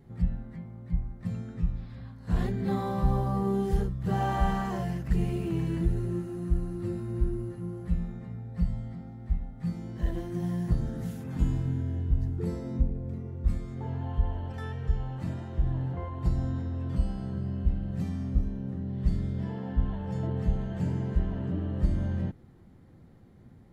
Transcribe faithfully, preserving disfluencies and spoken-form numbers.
I know the back of you better than the front.